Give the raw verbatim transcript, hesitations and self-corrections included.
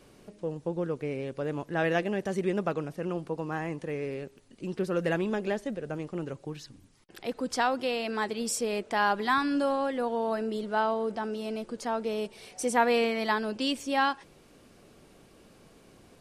Pues un poco lo que podemos. La verdad que nos está sirviendo para conocernos un poco más entre incluso los de la misma clase, pero también con otros cursos. He escuchado que en Madrid se está hablando, luego en Bilbao también he escuchado que se sabe de la noticia.